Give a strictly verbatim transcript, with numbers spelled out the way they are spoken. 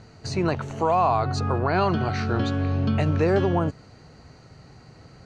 I've seen like frogs around mushrooms, and they're the ones